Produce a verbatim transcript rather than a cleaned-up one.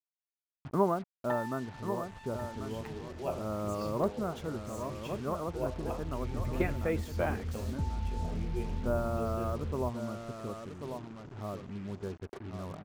عموما آه المانجا حلوه، كانت حلوه، آه رسمه حلو ترى، رسمه كذا كانها رسمه can't face facts. فبس اللهم تذكر اللهم هذا مو جايزه نوع